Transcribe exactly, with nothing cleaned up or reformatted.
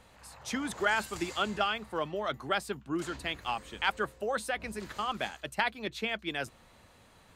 Choose Grasp of the Undying for a more aggressive bruiser tank option. After four seconds in combat, attacking a champion as